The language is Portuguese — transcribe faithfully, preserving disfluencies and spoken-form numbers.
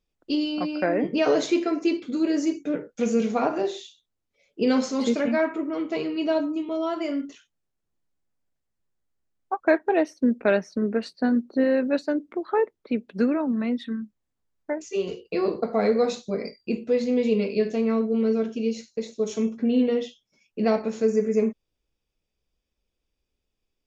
e, Ok. e elas ficam tipo duras e pre- preservadas e não se vão Sim, sim. estragar porque não têm umidade nenhuma lá dentro. Ok, parece-me, parece-me bastante, bastante porreiro. Tipo, duram mesmo. Ok. Sim, eu, opá, eu gosto bué. E depois imagina, eu tenho algumas orquídeas que as flores são pequeninas e dá para fazer, por exemplo,